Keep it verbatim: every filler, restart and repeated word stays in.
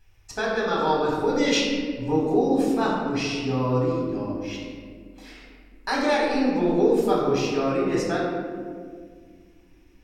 نسبت به مقام خودش وقوف و هوشیاری داشت. اگر این وقوف و هوشیاری نسبت